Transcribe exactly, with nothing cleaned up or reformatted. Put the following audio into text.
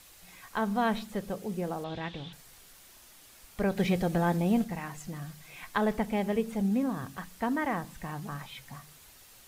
A Vážce to udělalo radost, protože to byla nejen krásná, ale také velice milá a kamarádská vážka.